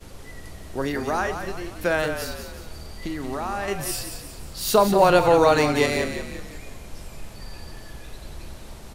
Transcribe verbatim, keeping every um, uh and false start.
where he rides the defense, he rides somewhat of a running game.